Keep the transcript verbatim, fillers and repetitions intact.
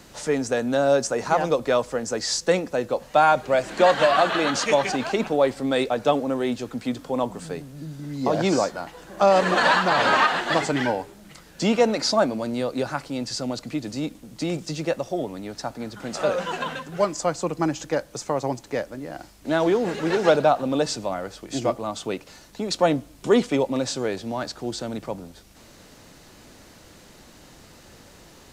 Finns, they're nerds, they haven't yeah. got girlfriends, they stink, they've got bad breath, God, they're ugly and spotty, keep away from me, I don't want to read your computer pornography. Yes. Are you like that? Um, no, not anymore. Do you get an excitement when you're, you're hacking into someone's computer? Do you, do you, did you get the horn when you were tapping into Prince Philip? Once I sort of managed to get as far as I wanted to get, then yeah. Now, we all, we all read about the Melissa virus, which mm-hmm. struck last week. Can you explain briefly what Melissa is and why it's caused so many problems?